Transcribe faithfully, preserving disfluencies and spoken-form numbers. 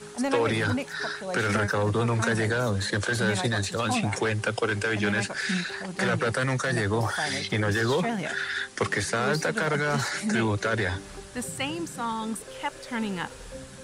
historia, pero el recaudo nunca ha llegado, siempre se ha financiado en cincuenta, cuarenta billones, que la plata nunca llegó, y no llegó porque está alta carga tributaria. The same songs kept turning up.